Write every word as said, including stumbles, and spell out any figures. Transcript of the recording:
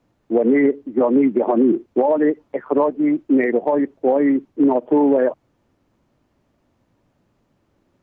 ولی جامعه جهانی و حال اخراج نیروهای قوای ناتو و